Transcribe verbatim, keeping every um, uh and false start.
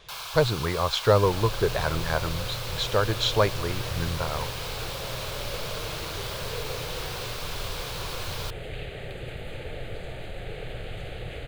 Presently Ostrello looked at Adam Adams, started slightly, and then bowed.